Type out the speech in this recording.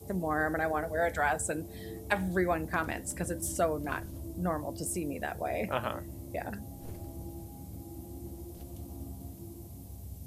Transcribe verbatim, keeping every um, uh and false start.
I'm warm and I want to wear a dress, and everyone comments because it's so not normal to see me that way. Uh-huh. Yeah.